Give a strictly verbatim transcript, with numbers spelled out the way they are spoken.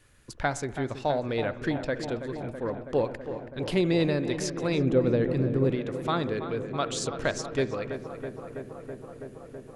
was passing through the hall made a pretext of looking for a book, and came in and exclaimed over their inability to find it with much suppressed giggling.